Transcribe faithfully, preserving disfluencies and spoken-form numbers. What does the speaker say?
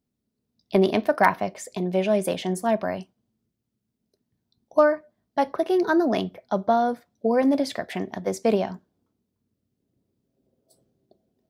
in the Infographics and Visualizations library, or by clicking on the link above or in the description of this video.